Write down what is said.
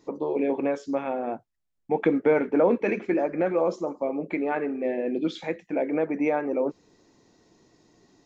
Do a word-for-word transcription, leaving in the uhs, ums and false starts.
برضه ليه اغنيه اسمها موكن بيرد. لو انت ليك في الاجنبي اصلا فممكن يعني ن- ندوس في حته الاجنبي دي، يعني لو انت